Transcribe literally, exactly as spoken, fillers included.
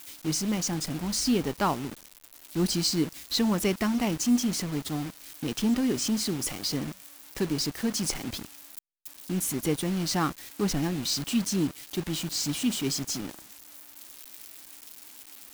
也是迈向成功事业的道路。尤其是生活在当代经济社会中，每天都有新事物产生，特别是科技产品。因此，在专业上若想要与时俱进，就必须持续学习技能。